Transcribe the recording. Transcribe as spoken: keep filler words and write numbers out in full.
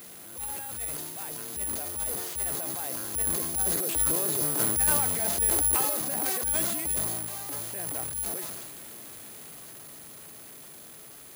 Bora, vem, vai, senta, vai, senta, vai, senta, faz gostoso. Ela quer sentar, alô, Serra Grande. Senta, pois.